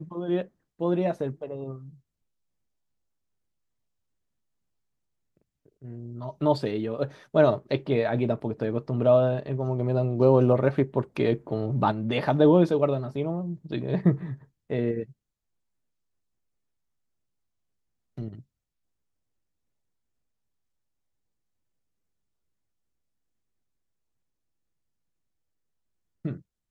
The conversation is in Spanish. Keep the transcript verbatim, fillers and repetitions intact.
Podría, podría ser, pero no, no sé, yo. Bueno, es que aquí tampoco estoy acostumbrado a, a como que metan huevos en los refris porque es como bandejas de huevos y se guardan así, ¿no? Así que, eh, mm, mm.